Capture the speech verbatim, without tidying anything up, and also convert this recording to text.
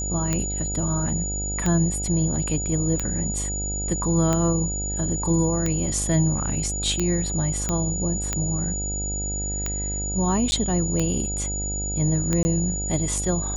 light of dawn comes to me like a deliverance. The glow of the glorious sunrise cheers my soul once more. Why should I wait in the room that is still